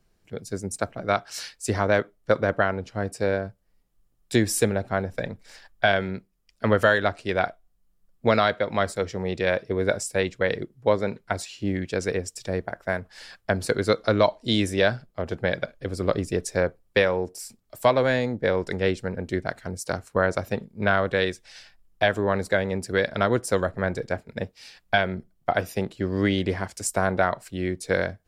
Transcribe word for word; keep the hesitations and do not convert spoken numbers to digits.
influencers and stuff like that, see how they built their brand and try to do similar kind of thing. Um, and we're very lucky that when I built my social media, it was at a stage where it wasn't as huge as it is today back then. Um, so it was a, a lot easier, I'd admit that it was a lot easier to build a following, build engagement and do that kind of stuff. Whereas I think nowadays, everyone is going into it, and I would still recommend it, definitely. Um, but I think you really have to stand out for you to